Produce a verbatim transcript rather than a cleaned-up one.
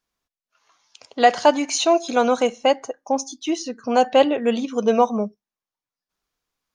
La traduction qu'il en aurait faite constitue ce qu'on appelle le Livre de Mormon.